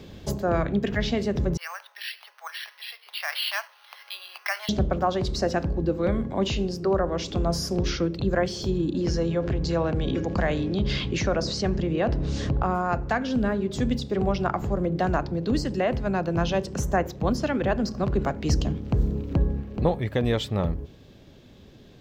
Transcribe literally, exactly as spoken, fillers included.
Просто не прекращайте этого делать, пишите больше, пишите чаще. И, конечно, продолжайте писать, откуда вы. Очень здорово, что нас слушают и в России, и за ее пределами, и в Украине. Еще раз всем привет. А также на YouTube теперь можно оформить донат Медузе. Для этого надо нажать «Стать спонсором» рядом с кнопкой подписки. Ну и, конечно,